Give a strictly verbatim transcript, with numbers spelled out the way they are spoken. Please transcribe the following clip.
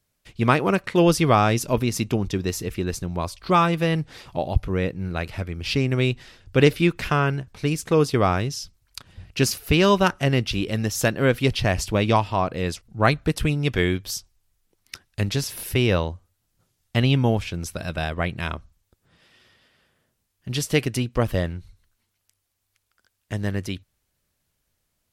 You might want to close your eyes. Obviously, don't do this if you're listening whilst driving or operating like heavy machinery. But if you can, please close your eyes. Just feel that energy in the center of your chest where your heart is, right between your boobs. And just feel any emotions that are there right now. And just take a deep breath in. And then a deep